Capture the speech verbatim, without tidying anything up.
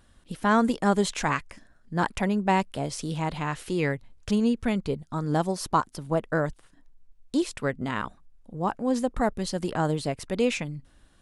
He found the other's track, not turning back as he had half feared, cleanly printed on level spots of wet earth. Eastward now. What was the purpose of the other's expedition?